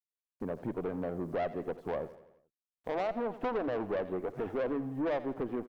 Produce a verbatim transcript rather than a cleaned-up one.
you know, people didn't know who Brad Jacobs was. Well, a lot of people still don't know who Brad Jacobs is. I mean, yeah, because you're